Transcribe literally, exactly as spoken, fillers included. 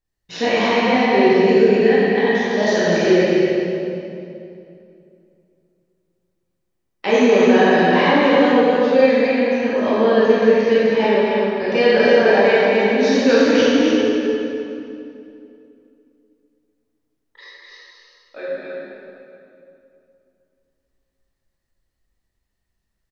مش لاقي حاجة في الكاتيجوري ده انا ما شفتهاش قبل كده. ايوه، فبحاول ادور كل شويه لما اجي مثلا اقول الله ده فكره فيلم حلوه، فكده ابدا اتفرج عليه عشان ما يجيليش السؤال ده كتير. قولي.